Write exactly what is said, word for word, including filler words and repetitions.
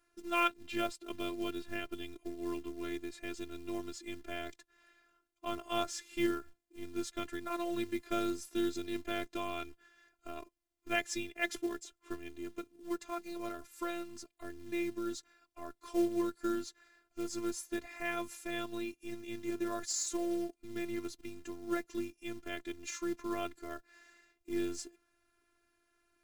not just about what is happening a world away. This has an enormous impact on us here in this country, not only because there's an impact on uh, vaccine exports from India, but we're talking about our friends, our neighbors, our co-workers, those of us that have family in India. There are so many of us being directly impacted, and Sri Paradkar is